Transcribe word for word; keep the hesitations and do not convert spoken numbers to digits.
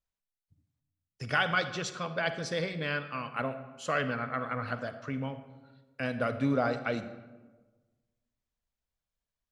The guy might just come back and say, "Hey, man, uh, I don't. Sorry, man, I don't. I don't have that Primo." And uh, dude, I, I,